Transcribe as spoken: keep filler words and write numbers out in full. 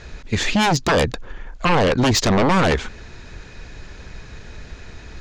If he is dead, I at least am alive.